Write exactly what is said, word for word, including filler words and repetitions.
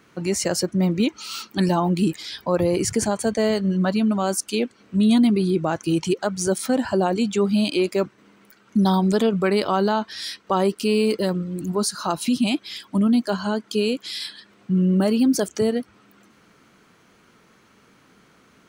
आगे सियासत में भी लाऊंगी। और इसके साथ साथ मरीम नवाज़ के मियाँ ने भी ये बात कही थी। अब ज़फ़र हलाली जो हैं एक नामवर और बड़े आला पाए के वो सखाफ़ी हैं, उन्होंने कहा कि मरीम सफ़दर